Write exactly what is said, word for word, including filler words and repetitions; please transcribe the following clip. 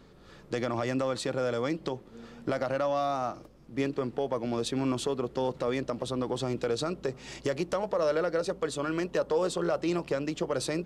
de que nos hayan dado el cierre del evento. La carrera va viento en popa, como decimos nosotros, todo está bien, están pasando cosas interesantes. Y aquí estamos para darle las gracias personalmente a todos esos latinos que han dicho presente.